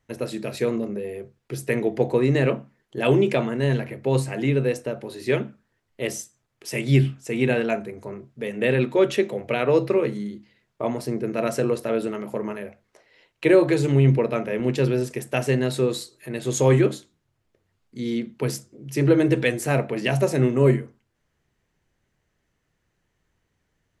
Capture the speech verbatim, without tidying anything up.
esta situación donde pues tengo poco dinero, la única manera en la que puedo salir de esta posición es seguir, seguir adelante, con vender el coche, comprar otro y vamos a intentar hacerlo esta vez de una mejor manera. Creo que eso es muy importante. Hay muchas veces que estás en esos, en esos hoyos y pues simplemente pensar, pues ya estás en un hoyo.